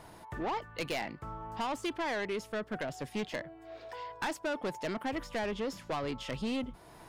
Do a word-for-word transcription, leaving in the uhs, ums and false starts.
What, again? Policy priorities for a progressive future. I spoke with Democratic strategist Waleed Shahid,